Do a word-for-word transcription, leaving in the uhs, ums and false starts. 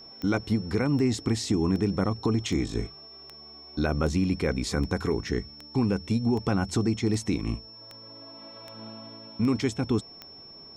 la più grande espressione del barocco leccese, la Basilica di Santa Croce con l'attiguo Palazzo dei Celestini. Non c'è stato